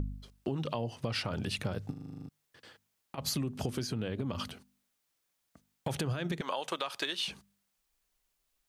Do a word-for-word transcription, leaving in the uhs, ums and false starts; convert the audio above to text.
und auch Wahrscheinlichkeiten. Absolut professionell gemacht. Auf dem Heimweg im Auto dachte ich,